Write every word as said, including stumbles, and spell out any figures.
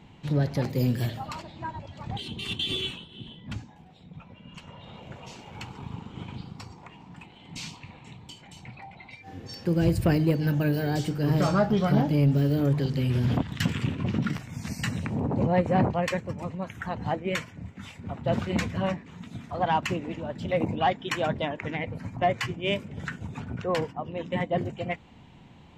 उसके बाद चलते हैं घर। तो गाइस फाइनली अपना बर्गर आ चुका है, खाते हैं बर्गर और चलते हैं घर। तो गाइस यार बर्गर तो बहुत मस्त था, खा लिए, अब चलते हैं घर। अगर आपको वीडियो अच्छी लगी तो लाइक कीजिए और चैनल पे नए तो सब्सक्राइब कीजिए। तो अब मिलते हैं जल्दी के नेक्स्ट